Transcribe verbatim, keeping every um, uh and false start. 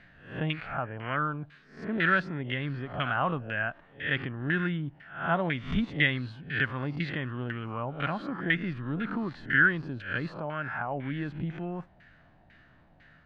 think, how they learn. It's going to be interesting the games that come out of that. They can really not only teach games differently, teach games really, really well, but also create these really cool experiences based on how we as people